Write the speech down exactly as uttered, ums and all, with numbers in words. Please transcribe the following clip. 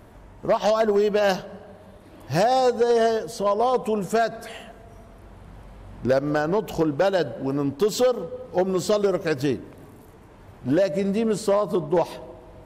راحوا قالوا ايه بقى؟ هذا صلاة الفتح، لما ندخل بلد وننتصر قوم نصلي ركعتين، لكن دي مش صلاة الضحى.